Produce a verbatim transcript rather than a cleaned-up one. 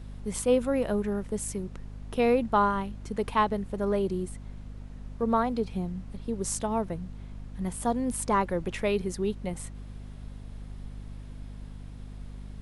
The savory odor of the soup, carried by to the cabin for the ladies, reminded him that he was starving, and a sudden stagger betrayed his weakness.